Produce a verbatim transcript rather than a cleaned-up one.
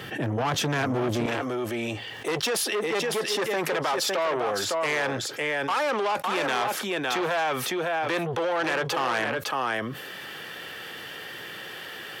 and watching that movie, watching that movie, it just it, it, it just gets you it, thinking, it about, you Star thinking about Star Wars. And, and I am lucky, I am enough, lucky enough to have to have been born, been at, a born at a time.